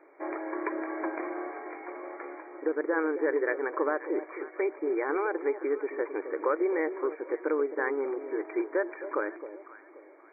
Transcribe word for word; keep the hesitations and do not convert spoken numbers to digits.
Dobar dan vam želi Dragana Kovačević. peti januar dve hiljade šesnaeste godine slušate prvo izdanje emisije Čitač, koje